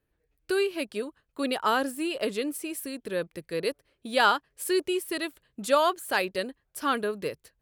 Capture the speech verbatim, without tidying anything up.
تُہۍ ہیٚکِو کُنہِ عارضی ایجنسی سۭتۍ رٲبطہٕ کٔرِتھ یا سۭتی صرف جاب سائٹن ژھانٛڑو دِتھ۔